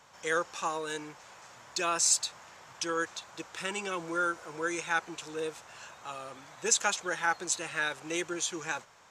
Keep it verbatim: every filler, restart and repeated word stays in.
air pollen, dust, dirt, depending on where, on where you happen to live. Um, this customer happens to have neighbors who have